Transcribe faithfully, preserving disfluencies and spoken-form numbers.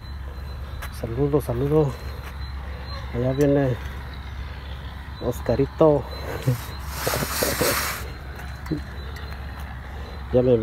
Saludos, saludos. Allá viene Oscarito. Ya me